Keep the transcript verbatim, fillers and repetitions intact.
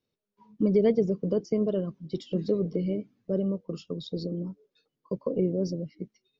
mugerageze kudatsimbarara ku byiciro by'ubudehe barimo kurusha gusuzuma koko ibibazo bafite